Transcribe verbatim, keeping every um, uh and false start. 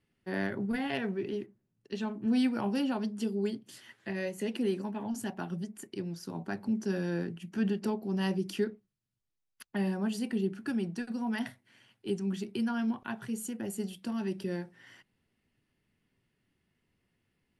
Heu, ouais, et j'ai en oui, oui, en vrai, j'ai envie de dire oui. Heu, c'est vrai que les grands-parents, ça part vite et on se rend pas compte, heu, du peu de temps qu'on a avec eux. Euh, moi, je sais que j'ai plus que mes deux grands-mères et donc j'ai énormément apprécié passer du temps avec. euh,